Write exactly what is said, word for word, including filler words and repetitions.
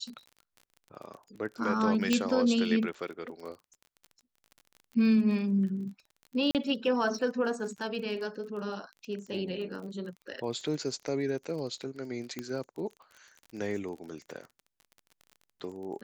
हाँ, बट मैं तो हाँ, ये हमेशा तो नहीं हॉस्टल ही ये प्रेफर करूंगा। हम्म हम्म हम्म। नहीं ये ठीक है, हॉस्टल थोड़ा सस्ता भी रहेगा तो थोड़ा ठीक सही हम्म। रहेगा मुझे लगता है। हॉस्टल सस्ता भी रहता है, हॉस्टल में मेन चीज़ है आपको नए लोग मिलता है, तो